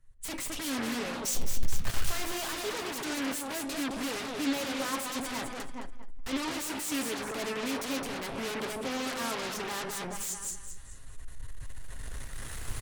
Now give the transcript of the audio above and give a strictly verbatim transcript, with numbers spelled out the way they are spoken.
Sixteen years. Finally, I think it was during his thirteenth year, he made a last attempt, and only succeeded in getting retaken at the end of four hours of absence.